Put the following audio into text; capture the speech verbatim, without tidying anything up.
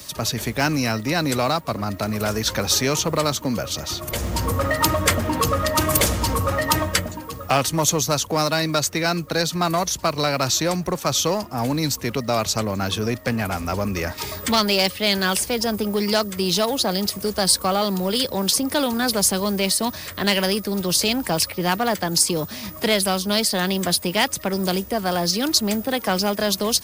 especificar ni el dia ni l'hora per mantenir la discreció sobre les converses. Els Mossos d'Esquadra investiguen tres menors per l'agressió a un professor a un institut de Barcelona. Judit Peñaranda, bon dia. Bon dia, Efren. Els fets han tingut lloc dijous a l'Institut Escola El Molí, on cinc alumnes de segon d'ESO han agredit un docent que els cridava l'atenció. Tres dels nois seran investigats per un delicte de lesions, mentre que els altres dos